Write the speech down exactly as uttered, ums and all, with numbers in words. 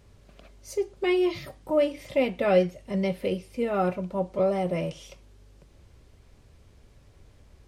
Sut mae eich gweithredoedd yn effeithio ar bobl eraill?